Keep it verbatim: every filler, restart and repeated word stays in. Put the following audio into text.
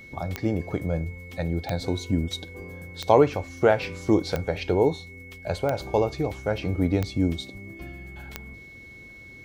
unclean equipment and utensils used, storage of fresh fruits and vegetables, as well as quality of fresh ingredients used.